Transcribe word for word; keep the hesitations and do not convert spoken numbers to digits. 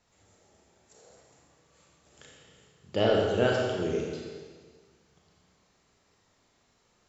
Да здравствует